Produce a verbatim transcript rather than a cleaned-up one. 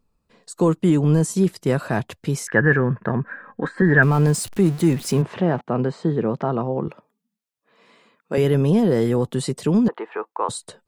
Skorpionens giftiga stjärt piskade runt dem och syramannen spydde ut sin frätande syra åt alla håll. Vad är det med dig? Åt du citroner till frukost?